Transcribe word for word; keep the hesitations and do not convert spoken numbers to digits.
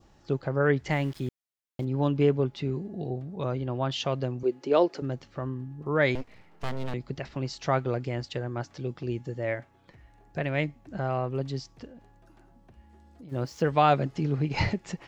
look are very tanky, and you won't be able to uh, you know one-shot them with the ultimate from Rey, then you know you could definitely struggle against Jedi Master Luke lead there. But anyway, uh, let's just you know survive until we get